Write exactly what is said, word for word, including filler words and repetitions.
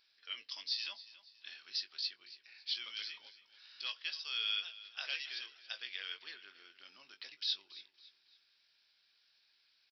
Quand même trente-six ans. Eh oui, c'est possible, oui. Je musique d'orchestre euh, avec, euh, avec euh, oui, le, le, le nom de Calypso, oui.